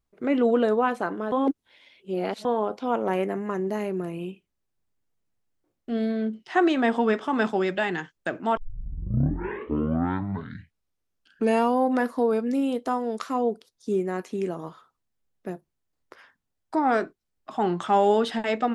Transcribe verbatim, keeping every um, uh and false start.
ไม่รู้เลยว่าสามารถซ่อมแก๊สท่อทอดไร้น้ำมันได้ไหมอืมถ้ามีไมโครเวฟเข้าไมโครเวฟได้นะแต่หม้อแล้วไมโครเวฟนี่ต้องเข้ากี่นาทีเหรอแบบก็ของเขาใช้ประ